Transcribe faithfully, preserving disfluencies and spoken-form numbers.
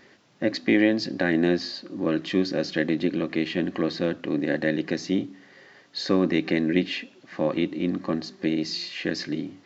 Experienced diners will choose a strategic location closer to their delicacy so they can reach for it inconspicuously.